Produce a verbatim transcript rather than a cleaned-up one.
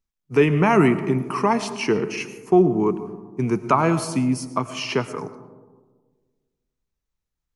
They married in Christchurch, Fulwood, in the Diocese of Sheffield.